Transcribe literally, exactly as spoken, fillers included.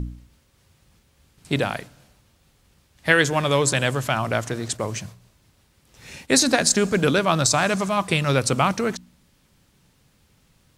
He died. Harry's one of those they never found after the explosion. Isn't that stupid to live on the side of a volcano that's about to explode